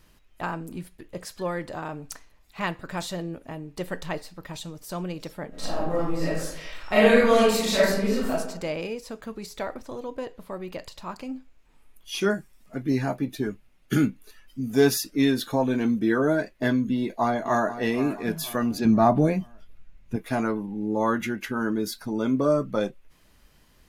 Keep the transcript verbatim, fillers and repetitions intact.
um, you've explored um, hand percussion and different types of percussion with so many different uh, world musics. I know you're willing to share some music with us today, so could we start with a little bit before we get to talking? Sure, I'd be happy to. This is called an mbira, M B I R A. It's from Zimbabwe. The kind of larger term is kalimba, but